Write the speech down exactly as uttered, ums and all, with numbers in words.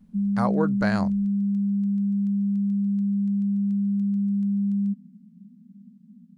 Outward bound.